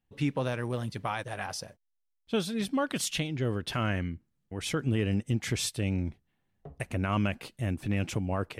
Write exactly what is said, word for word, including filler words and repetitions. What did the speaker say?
people that are willing to buy that asset. So as these markets change over time, we're certainly at an interesting economic and financial market